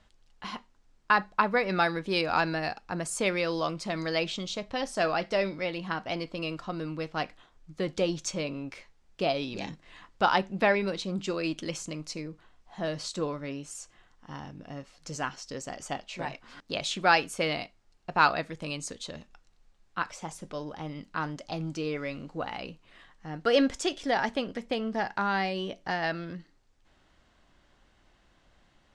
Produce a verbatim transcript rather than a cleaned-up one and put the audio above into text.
I, I wrote in my review, I'm a I'm a serial long-term relationshipper, so I don't really have anything in common with like the dating game. Yeah. But I very much enjoyed listening to her stories um, of disasters, et cetera. Right. Yeah, she writes in it about everything in such a accessible and, and endearing way. Um, but in particular, I think the thing that I um,